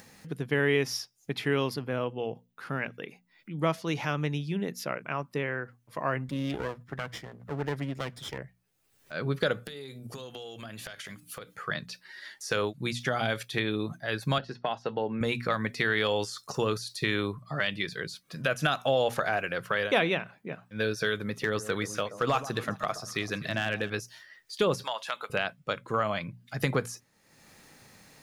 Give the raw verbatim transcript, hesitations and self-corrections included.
with the various materials available currently. Roughly how many units are out there for R and D or production or whatever you'd like to share? Uh, we've got a big global manufacturing footprint. So we strive to, as much as possible, make our materials close to our end users. That's not all for additive, right? Yeah, yeah, yeah. And those are the materials that we sell for lots of different processes, and, and additive is still a small chunk of that, but growing. I think what's